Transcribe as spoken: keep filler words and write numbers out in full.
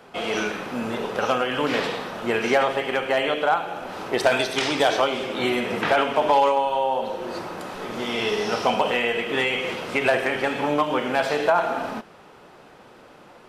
El, perdón, el lunes y el día doce creo que hay otra, están distribuidas hoy. Identificar un poco eh, los, eh, de, de, de la diferencia entre un hongo y una seta.